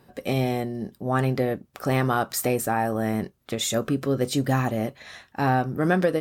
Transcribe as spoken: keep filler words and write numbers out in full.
and wanting to clam up, stay silent, just show people that you got it. Um, remember,